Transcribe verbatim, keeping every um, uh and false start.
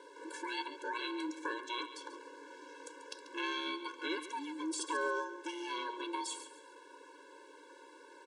create a brand new project, and after you install the uh, Windows